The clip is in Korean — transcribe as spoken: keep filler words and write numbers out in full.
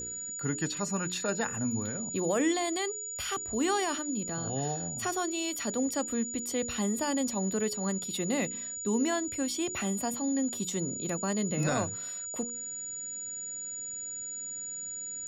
그렇게 차선을 칠하지 않은 거예요? 이 원래는 다 보여야 합니다. 오. 차선이 자동차 불빛을 반사하는 정도를 정한 기준을 노면 표시 반사 성능 기준이라고 하는데요. 네. 국